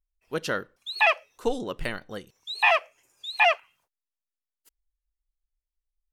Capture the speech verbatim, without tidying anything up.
Which are cool, apparently.